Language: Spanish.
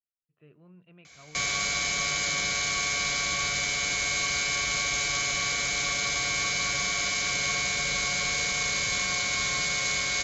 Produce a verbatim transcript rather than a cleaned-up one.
Este, un M K uno.